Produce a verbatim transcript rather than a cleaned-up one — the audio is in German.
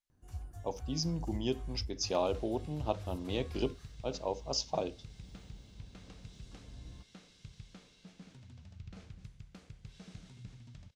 Auf diesem gummierten Spezialboden hat man mehr Grip als auf Asphalt.